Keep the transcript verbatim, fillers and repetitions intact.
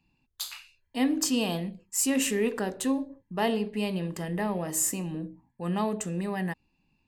M T N sio shirika tu bali pia ni mtandao wa simu unaotumiwa na